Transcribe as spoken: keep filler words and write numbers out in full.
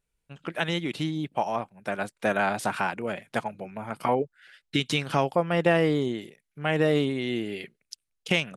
อันนี้อยู่ที่ผอของแต่ละแต่ละสาขาด้วยแต่ของผมอะครับเขาจริงๆเขาก็ไม่ได้ไม่ได้เข่ง